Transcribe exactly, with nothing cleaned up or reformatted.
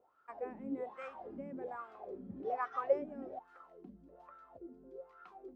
En el day to day, ¿verdad? En el colegio.